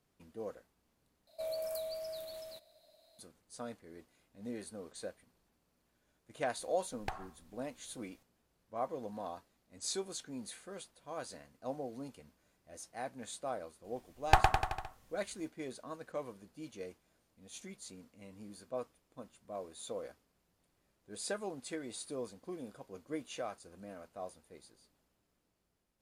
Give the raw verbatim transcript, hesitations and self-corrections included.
daughter. Of the time period, and there is no exception. The cast also includes Blanche Sweet, Barbara Lamar, and silver screen's first Tarzan, Elmo Lincoln, as Abner Stiles, the local blacksmith, who actually appears on the cover of the D J in a street scene, and he was about to punch Bowers Sawyer. There are several interior stills, including a couple of great shots of the Man of a Thousand Faces.